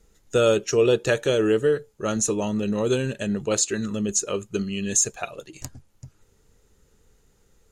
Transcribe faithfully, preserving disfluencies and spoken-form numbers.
The Choluteca River runs along the northern and western limits of the municipality.